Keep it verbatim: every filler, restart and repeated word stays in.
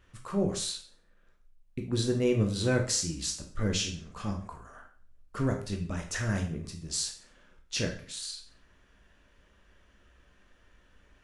Of course, it was the name of Xerxes, the Persian conqueror, corrupted by time into this Cherkis.